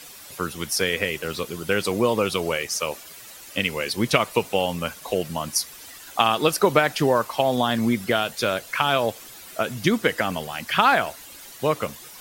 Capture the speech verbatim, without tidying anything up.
would say, hey, there's a, there's a will, there's a way. So anyways, we talk football in the cold months. Uh, let's go back to our call line. We've got uh, Kyle uh, Dupik on the line. Kyle, welcome.